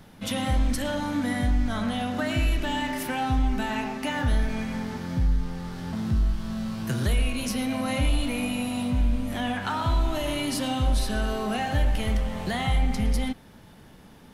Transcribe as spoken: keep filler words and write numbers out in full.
Gentlemen on their way back from backgammon, the ladies in waiting are always oh so elegant. Lanterns in